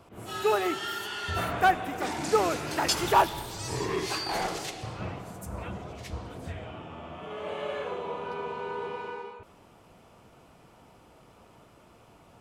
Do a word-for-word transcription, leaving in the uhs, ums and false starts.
助力，单体战，对，单体战。